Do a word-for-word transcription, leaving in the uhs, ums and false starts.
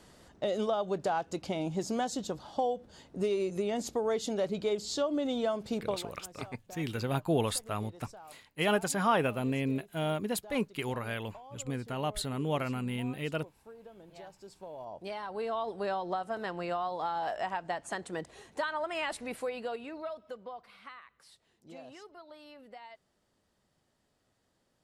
in love with Doctor King. His message of hope, the, the inspiration that he gave so many young people. Like siltä se vähän kuulostaa, mutta ei anneta se haitata. Niin, äh, mitäs penkkiurheilu? Jos mietitään lapsena, nuorena, niin ei tarvitse. Yeah, we all we all love him, and we all uh, have that sentiment. Donna, let me ask you before you go. You wrote the book Hacks. Do yes. you believe that?